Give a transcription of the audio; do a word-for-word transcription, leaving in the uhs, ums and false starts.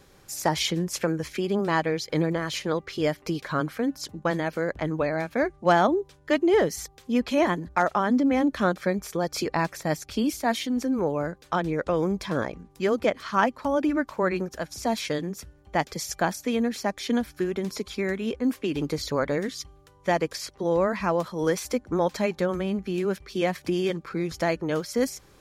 sessions from the Feeding Matters International P F D Conference whenever and wherever? Well, good news. You can. Our on-demand conference lets you access key sessions and more on your own time. You'll get high-quality recordings of sessions that discuss the intersection of food insecurity and feeding disorders, that explore how a holistic multi-domain view of P F D improves diagnosis